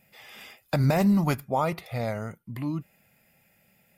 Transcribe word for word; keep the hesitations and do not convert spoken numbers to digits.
A man with white hair, blue